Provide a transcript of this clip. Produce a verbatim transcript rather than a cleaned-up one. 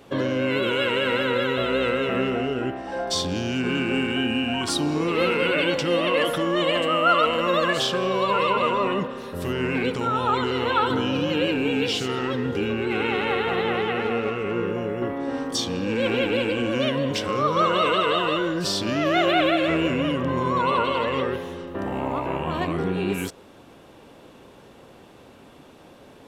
心随着歌声飞到了你身边，清晨醒来把你